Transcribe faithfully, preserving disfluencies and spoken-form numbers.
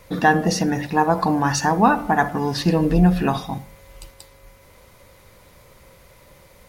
El resultante se mezclaba con más agua para producir un vino flojo.